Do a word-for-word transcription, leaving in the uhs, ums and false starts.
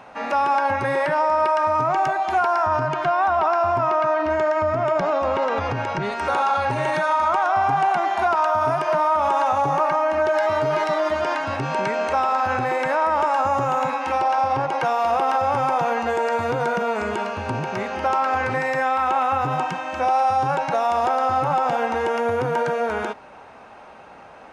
दाणिया का दान निताणिया का दान निताणिया का दान निताणिया का दान।